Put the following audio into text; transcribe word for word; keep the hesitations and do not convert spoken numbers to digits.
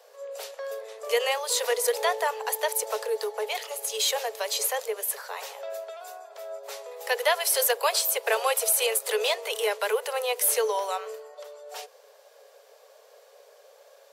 Для наилучшего результата оставьте покрытую поверхность еще на два часа для высыхания. Когда вы все закончите, промойте все инструменты и оборудование ксилолом.